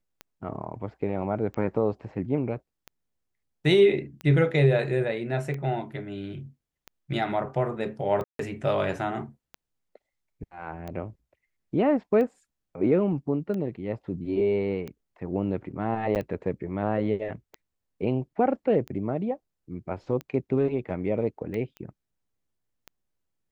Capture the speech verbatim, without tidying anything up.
No, pues que Omar, después de todo, usted es el gym rat. Sí, yo creo que de- desde ahí nace como que mi, mi amor por deportes y todo eso, ¿no? Claro. Y ya después llega un punto en el que ya estudié segundo de primaria, tercero de primaria. En cuarto de primaria me pasó que tuve que cambiar de colegio.